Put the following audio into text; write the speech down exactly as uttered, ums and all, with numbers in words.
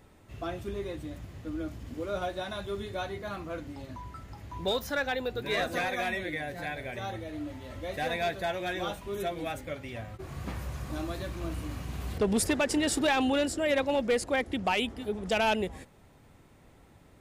पानी चले गए थे तो बोलो हरजाना जो भी गाड़ी का हम भर दिए। बहुत सारा गाड़ी में तो गया, चार गाड़ी में गया, चार गाड़ी चार गाड़ी में गया, चार चारों गाड़ी सब वाश कर दिया है। তো বুঝতে পারছেন যে শুধু অ্যাম্বুলেন্স নয়, এরকমও বেশ কয়েকটি বাইক যারা